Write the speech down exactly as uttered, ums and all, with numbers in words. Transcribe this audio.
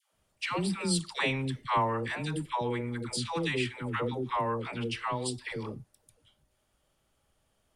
Johnston's claim to power ended following the consolidation of rebel power under Charles Taylor.